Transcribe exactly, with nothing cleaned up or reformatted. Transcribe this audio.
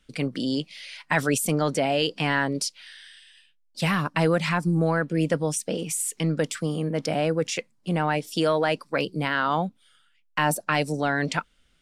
can be every single day. And yeah, I would have more breathable space in between the day, which, you know, I feel like right now, as I've learned to